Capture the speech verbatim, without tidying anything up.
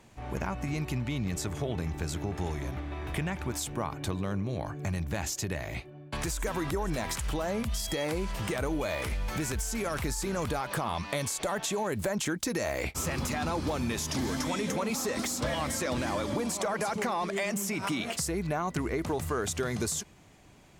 without the inconvenience of holding physical bullion. Connect with Sprott to learn more and invest today. Discover your next play, stay, getaway. Visit C R Casino dot com and start your adventure today. Santana Oneness Tour twenty twenty-six. On sale now at Winstar dot com and SeatGeek. Save now through April first during the